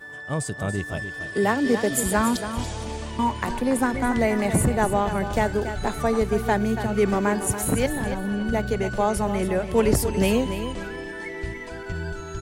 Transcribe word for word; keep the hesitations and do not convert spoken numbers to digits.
En ce temps des fêtes. L'Arme des Petits Anges à tous les enfants de la M R C d'avoir un cadeau. Parfois, il y a des familles qui ont des moments difficiles. Alors nous, la Québécoise, on est là pour les soutenir.